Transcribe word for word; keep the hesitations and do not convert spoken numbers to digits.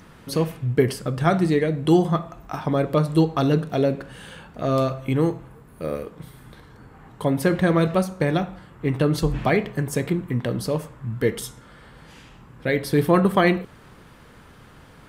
Of bits. अब ध्यान दीजिएगा, दो हमारे पास दो अलग अलग यू नो कॉन्सेप्ट है हमारे पास, पहला in terms of byte and second in terms of bits, right? So if you want to find